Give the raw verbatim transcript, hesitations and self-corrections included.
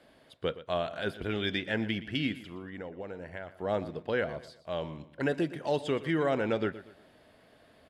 but uh, as potentially the M V P through, you know, one and a half rounds of the playoffs. Um, and I think also if he were on another